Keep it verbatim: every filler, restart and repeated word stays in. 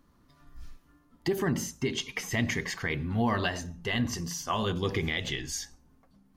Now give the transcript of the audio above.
Different stitch eccentrics create more or less dense and solid-looking edges.